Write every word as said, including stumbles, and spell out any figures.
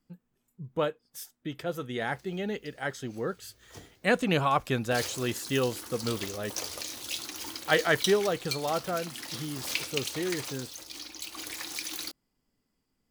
but because of the acting in it, it actually works. Anthony Hopkins actually steals the movie. Like, I, I feel like, because a lot of times he's so serious, is